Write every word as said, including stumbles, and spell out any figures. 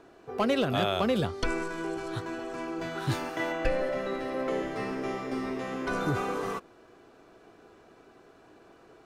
பண்ணிடலாம் பண்ணிடலாம்.